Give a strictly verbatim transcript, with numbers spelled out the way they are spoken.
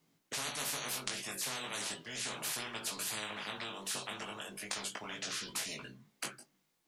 Carter veröffentlichte zahlreiche Bücher und Filme zum fairen Handel und zu anderen entwicklungspolitischen Themen.